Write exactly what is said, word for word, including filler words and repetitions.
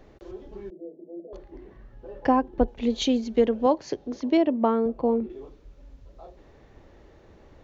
как подключить sberbox к сбербанку